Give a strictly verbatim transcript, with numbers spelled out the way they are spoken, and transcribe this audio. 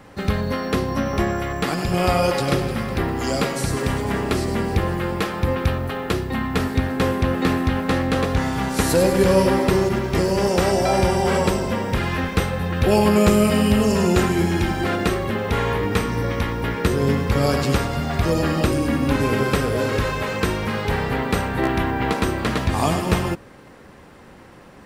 새벽부터 오는 우리 끝까지 떠는데 안